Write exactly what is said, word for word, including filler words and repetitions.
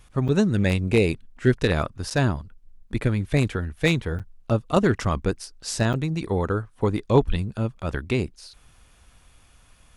From within the main gate drifted out the sound, becoming fainter and fainter, of other trumpets sounding the order for the opening of other gates.